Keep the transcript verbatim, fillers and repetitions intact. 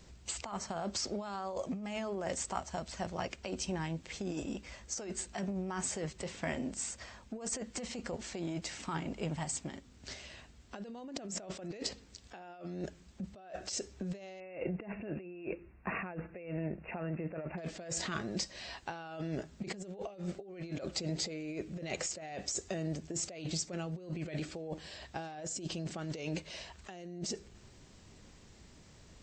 startups, well, male-led startups have like eighty-nine P, so it's a massive difference. Was it difficult for you to find investment? At the moment, I'm self-funded, um, but there definitely has been challenges that I've heard firsthand um, because I've, I've already looked into the next steps and the stages when I will be ready for uh, seeking funding. And